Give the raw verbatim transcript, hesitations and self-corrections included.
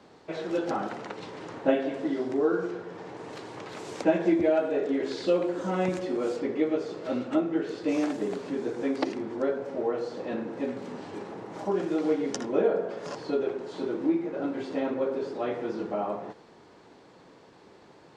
Thanks for the time. Thank you for your word. Thank you, God, that you're so kind to us to give us an understanding to the things that you've read for us and, and according to the way you've lived, so that so that we could understand what this life is about.